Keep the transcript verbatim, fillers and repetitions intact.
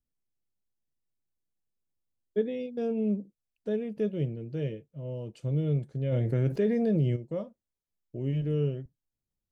때리는, 때릴 때도 있는데, 어, 저는 그냥, 그러니까 때리는 이유가 오히려